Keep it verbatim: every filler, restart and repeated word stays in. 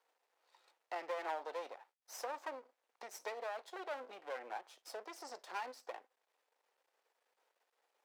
and then all the data. So from this data, I actually don't need very much. So this is a timestamp.